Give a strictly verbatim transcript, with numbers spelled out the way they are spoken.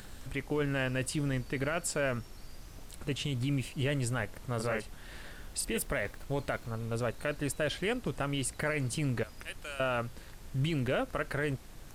Прикольная нативная интеграция, точнее, геймиф... я не знаю, как назвать. Спецпроект, вот так надо назвать. Когда ты листаешь ленту, там есть карантинга. Это бинго про карантин.